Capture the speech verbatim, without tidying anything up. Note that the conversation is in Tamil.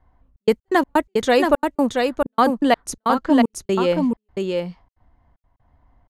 எத்தனை வாட்டி ட்ரை பண்ணாலும் ட்ரை பண்ணாலும் லைட்ஸ் பார்க்க முடியலையே.